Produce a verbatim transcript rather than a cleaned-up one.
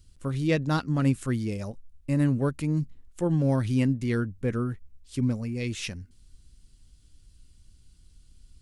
for he had not money for Yale, and in working for more he endured bitter humiliation.